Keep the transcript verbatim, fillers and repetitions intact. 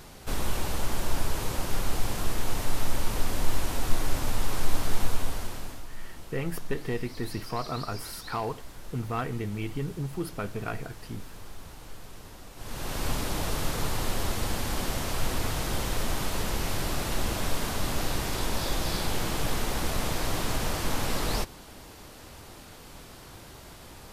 Banks betätigte sich fortan als Scout und war in den Medien im Fußballbereich aktiv.